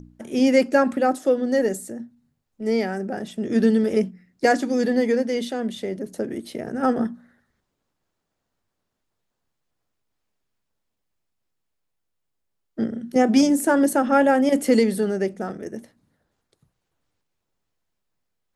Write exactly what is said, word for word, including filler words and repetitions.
İyi reklam platformu neresi? Ne yani ben şimdi ürünümü... e- Gerçi bu ürüne göre değişen bir şeydir tabii ki yani ama... Hmm. Ya bir insan mesela hala niye televizyona reklam verir?